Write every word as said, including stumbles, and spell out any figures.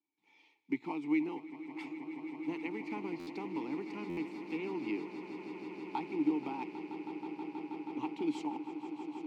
Because we know that every time I stumble, every time I fail you, I can go back, not to the song,